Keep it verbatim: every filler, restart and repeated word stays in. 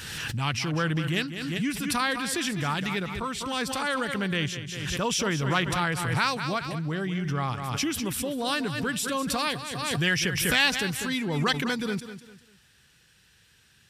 Not sure where to begin? Use the Tire Decision Guide to get a personalized tire recommendation. They'll show you the right tires for how, what, and where you drive. Choose from the full line of Bridgestone tires. They're shipped fast and free to a recommended...